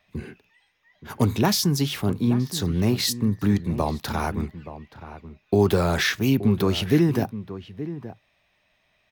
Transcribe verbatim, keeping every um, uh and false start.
und lassen sich von ihm zum nächsten Blütenbaum tragen oder schweben durch wilde